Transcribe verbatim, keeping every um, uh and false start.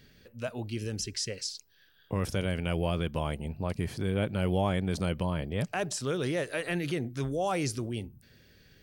that will give them success. Or if they don't even know why they're buying in. Like if they don't know why in, there's no buy-in, yeah? Absolutely, yeah. And again, the why is the win.